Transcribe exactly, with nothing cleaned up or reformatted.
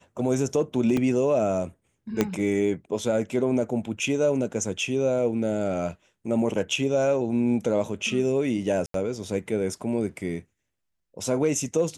como dices, todo tu líbido a de Ajá. que, o sea, quiero una compu chida, una casa chida, una, una morra chida, un trabajo chido y ya, ¿sabes? O sea, que es como de que, o sea, güey, si todos